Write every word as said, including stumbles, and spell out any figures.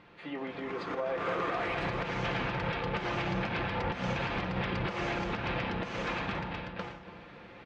Can you redo display?